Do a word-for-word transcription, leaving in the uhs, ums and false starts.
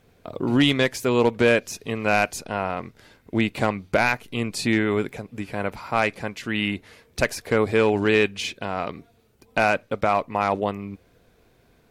uh, remixed a little bit in that um, we come back into the, the kind of high country Texaco Hill Ridge um, at about mile one